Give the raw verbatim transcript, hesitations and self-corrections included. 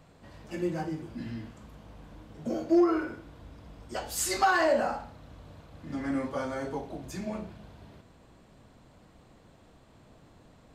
Et bien, regardez-nous. Gomboul, il y a six mailles là. Non, mais nous parlons de l'époque Coupe du Monde.